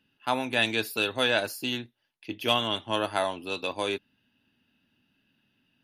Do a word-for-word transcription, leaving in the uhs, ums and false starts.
همان گنگسترهای اصیل که جان آنها را حرامزاده‌های